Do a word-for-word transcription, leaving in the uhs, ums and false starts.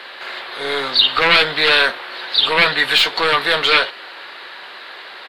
gołębie, gołębi wyszukują. Wiem, że